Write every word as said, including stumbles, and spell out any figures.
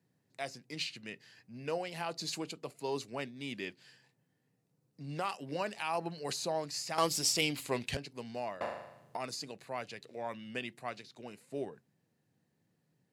as an instrument, knowing how to switch up the flows when needed. Not one album or song sounds the same from Kendrick Lamar on a single project or on many projects going forward.